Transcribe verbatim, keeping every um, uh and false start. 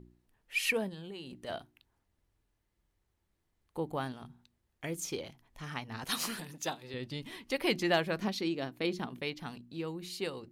顺利的过关了，而且他还拿到了奖学金，就可以知道说他是一个非常非常优秀